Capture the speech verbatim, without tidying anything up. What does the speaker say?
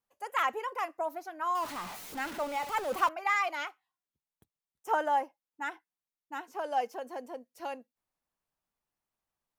จะจ๋าพี่ต้องการ professional ค่ะนะตรงเนี้ยถ้าหนูทำไม่ได้นะเชิญเลยนะนะเชิญเลยเชิญเชิญเชิญเชิญ